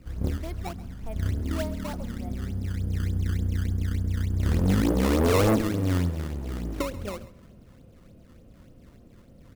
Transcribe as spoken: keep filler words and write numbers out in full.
Filmback helfen hier der Umwelt.